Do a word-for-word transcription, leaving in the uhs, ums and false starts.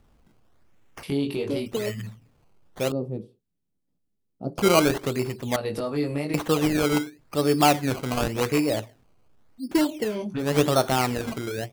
ठीक है ठीक है। चलो फिर अच्छी वाली स्टोरी थी तुम्हारी, तो अभी मेरी स्टोरी कभी बाद में सुनाएंगे, ठीक है? ठीक है। वैसे थोड़ा काम है इसलिए।